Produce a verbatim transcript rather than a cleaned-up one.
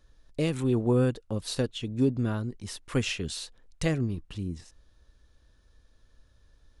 Every word of such a good man is precious. Tell me, please.